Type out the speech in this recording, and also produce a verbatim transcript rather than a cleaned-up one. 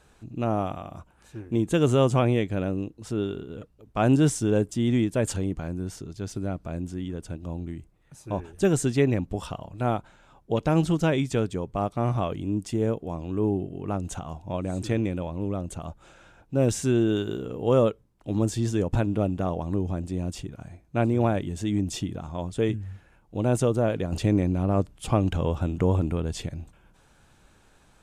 那你这个时候创业可能是百分之十的几率再乘以百分之十，就剩下百分之一的成功率。哦，这个时间点不好。那我当初在一九九八刚好迎接网络浪潮，哦，两千年的网络浪潮，那是我有我们其实有判断到网络环境要起来，那另外也是运气啦，哦，所以我那时候在两千年拿到创投很多很多的钱。